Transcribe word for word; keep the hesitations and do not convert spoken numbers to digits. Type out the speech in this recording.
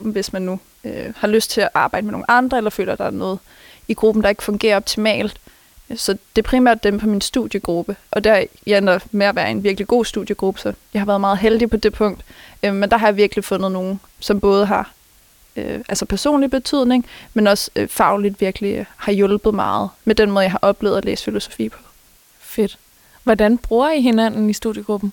hvis man nu øh, har lyst til at arbejde med nogle andre, eller føler, at der er noget i gruppen, der ikke fungerer optimalt. Så det er primært dem på min studiegruppe, og der ender med at være en virkelig god studiegruppe, så jeg har været meget heldig på det punkt. Øh, men der har jeg virkelig fundet nogen, som både har øh, altså personlig betydning, men også øh, fagligt virkelig øh, har hjulpet meget med den måde, jeg har oplevet at læse filosofi på. Fedt. Hvordan bruger I hinanden i studiegruppen?